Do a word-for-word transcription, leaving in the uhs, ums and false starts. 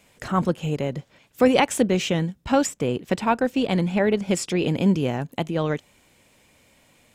complicated. For the exhibition, Post-Date, Photography and Inherited History in India at the Ulrich